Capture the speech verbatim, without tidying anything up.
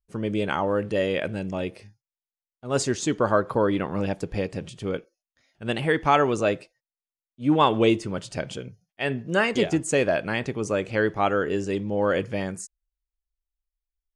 for maybe an hour a day, and then like, unless you're super hardcore, you don't really have to pay attention to it. And then Harry Potter was like, you want way too much attention. And Niantic yeah. did say that. Niantic was like, Harry Potter is a more advanced